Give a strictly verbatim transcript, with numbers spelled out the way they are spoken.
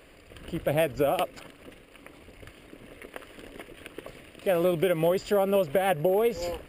keep a heads up. Get a little bit of moisture on those bad boys.